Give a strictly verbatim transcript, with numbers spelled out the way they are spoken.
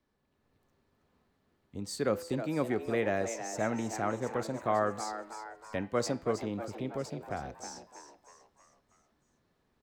Instead of thinking of your plate as seventy to seventy-five percent carbs, ten percent protein, fifteen percent fats,